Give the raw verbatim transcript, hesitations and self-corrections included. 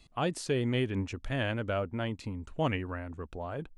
"I'd say made in Japan about nineteen twenty," Rand replied.